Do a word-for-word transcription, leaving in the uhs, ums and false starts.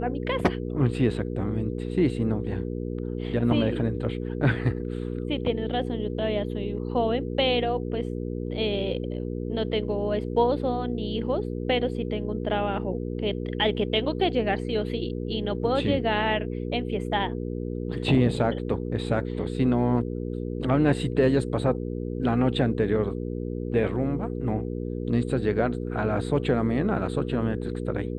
a mi casa. Sí, exactamente. Sí, sí, no, ya, ya no sí. me dejan entrar. Sí, tienes razón, yo todavía soy joven, pero pues eh, no tengo esposo ni hijos, pero sí tengo un trabajo que, al que tengo que llegar sí o sí, y no puedo sí. llegar enfiestada. Sí, exacto, exacto. Si no, aún así te hayas pasado la noche anterior de rumba, no, necesitas llegar a las ocho de la mañana, a las ocho de la mañana tienes que estar ahí.